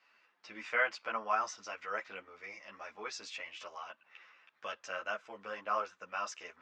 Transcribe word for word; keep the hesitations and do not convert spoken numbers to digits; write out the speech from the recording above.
To be fair, it's been a while since I've directed a movie, and my voice has changed a lot, but uh, that four billion dollars that the mouse gave me